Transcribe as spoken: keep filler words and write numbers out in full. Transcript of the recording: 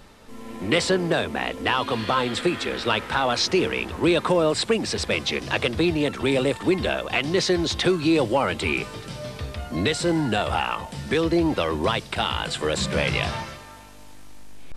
Nissan Nomad now combines features like power steering, rear coil spring suspension, a convenient rear lift window, and Nissan's two-year warranty. Nissan Know-How, building the right cars for Australia.